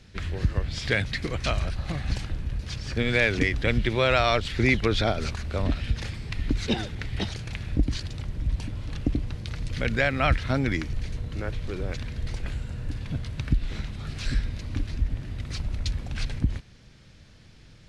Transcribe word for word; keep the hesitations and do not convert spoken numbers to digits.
four hours. twenty-four hours. Similarly, twenty-four hours free prasadam. Come on. But they are not hungry. Not for that.